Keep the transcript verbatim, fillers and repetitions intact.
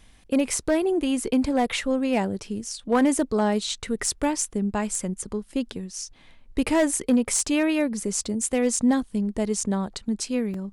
In explaining these intellectual realities, one is obliged to express them by sensible figures, because in exterior existence there is nothing that is not material.